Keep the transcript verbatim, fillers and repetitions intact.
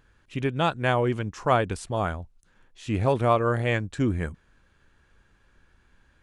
She did not now even try to smile. She held out her hand to him.